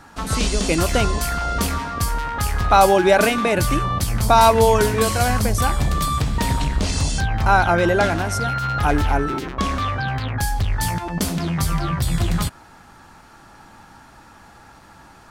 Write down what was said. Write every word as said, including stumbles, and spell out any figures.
que no tengo, para volver a reinvertir, para volver otra vez a empezar a, a verle la ganancia al, al